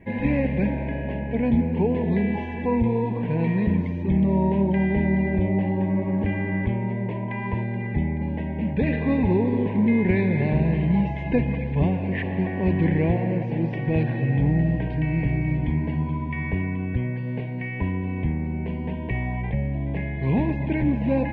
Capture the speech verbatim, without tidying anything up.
тебе ранковим сполоханим сном, де холодну реальність так важко одразу збагнути. Гострим